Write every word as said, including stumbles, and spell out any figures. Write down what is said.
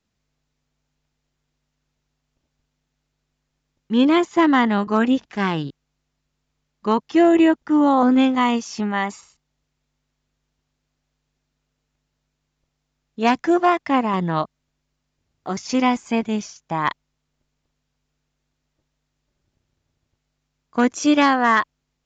皆様のご理解、ご協力をお願いします。役場からのお知らせでした。こちらは